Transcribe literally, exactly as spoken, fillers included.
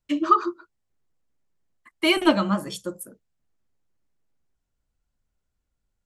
っていうのがまず一つ。